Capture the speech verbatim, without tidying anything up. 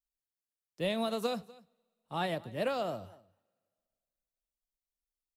電話だぞ。早く出ろ。